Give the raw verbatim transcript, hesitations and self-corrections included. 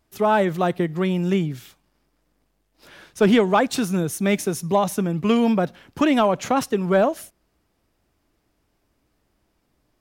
thrive like a green leaf. So here, righteousness makes us blossom and bloom, but putting our trust in wealth